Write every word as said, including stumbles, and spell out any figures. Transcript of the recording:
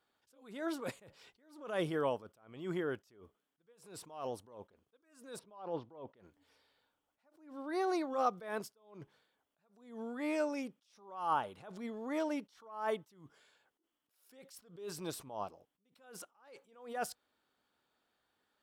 So here's what, here's what I hear all the time, and you hear it too. The business model's broken. The business model's broken. Have we really, Rob Vanstone, have we really tried? Have we really tried to fix the business model? Because I, you know, yes,